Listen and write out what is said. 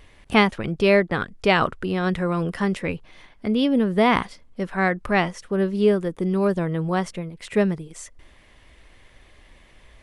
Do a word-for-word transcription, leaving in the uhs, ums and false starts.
Catherine dared not doubt beyond her own country, and even of that, if hard pressed, would have yielded the northern and western extremities.